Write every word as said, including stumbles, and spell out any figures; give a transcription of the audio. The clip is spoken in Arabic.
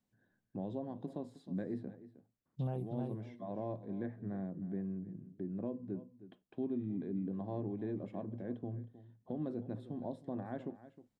معظمها قصص بائسة. ايوه ومعظم الشعراء اللي احنا بن بنردد طول ال- النهار والليل الأشعار بتاعتهم، هم ذات نفسهم أصلا عاشوا